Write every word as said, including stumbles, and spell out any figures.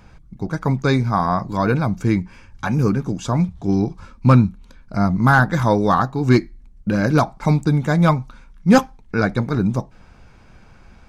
của các công ty họ gọi đến làm phiền, ảnh hưởng đến cuộc sống của mình, à, mà cái hậu quả của việc để lọt thông tin cá nhân, nhất là trong cái lĩnh vực